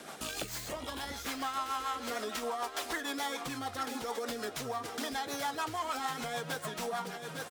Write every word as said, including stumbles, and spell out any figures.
Bonga na heshima mnanijua, pili na hekima tangu mdogo nimekuwa, minaliana Mola na ebesi dua.